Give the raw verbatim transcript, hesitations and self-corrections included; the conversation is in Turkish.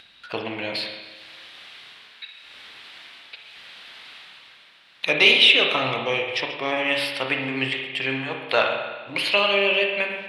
Sıkıldım biraz. Ya değişiyor kanka, böyle çok böyle stabil bir müzik türüm yok da bu sıralar öyle öğretmem